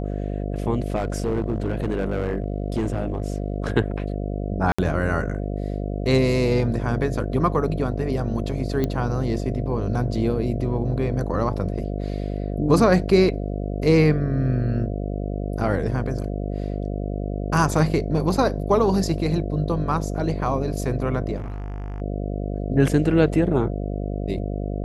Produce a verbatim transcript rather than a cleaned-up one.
Fun facts sobre cultura general, a ver, ¿quién sabe más? Dale, a ver, a ver. Eh, déjame pensar. Yo me acuerdo que yo antes veía mucho History Channel y ese tipo, Nat Geo, y tipo como que me acuerdo bastante ahí. Vos sabés que... Eh, a ver, déjame pensar. Ah, ¿sabes qué? ¿Vos sabés, cuál vos decís que es el punto más alejado del centro de la Tierra? ¿Del centro de la Tierra? Sí.